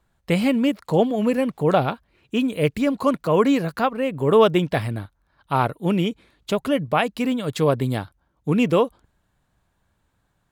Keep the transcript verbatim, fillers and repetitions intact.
ᱛᱮᱦᱮᱧ ᱢᱤᱫ ᱠᱚᱢ ᱩᱢᱮᱨᱟᱱ ᱠᱚᱲᱟ ᱤᱧ ᱮ ᱴᱤ ᱮᱢ ᱠᱷᱚᱱ ᱠᱟᱹᱣᱰᱤ ᱨᱟᱠᱟᱵ ᱨᱮᱭ ᱜᱚᱲᱚ ᱟᱹᱫᱤᱧ ᱛᱟᱦᱮᱱᱟ ᱟᱨ ᱩᱱᱤ ᱪᱚᱠᱞᱮᱴ ᱵᱟᱭ ᱠᱤᱨᱤᱧ ᱚᱪᱚᱣᱟᱫᱤᱧᱟ ᱾ ᱩᱱᱤ ᱫᱚ